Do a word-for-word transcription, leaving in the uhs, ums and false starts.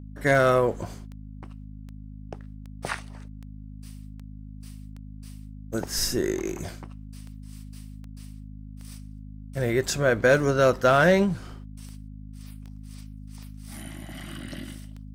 Out. Let's see. Can I get to my bed without dying?